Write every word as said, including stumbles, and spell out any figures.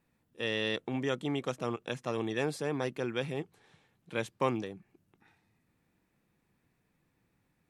Eh, un bioquímico estadounidense, Michael Behe, responde: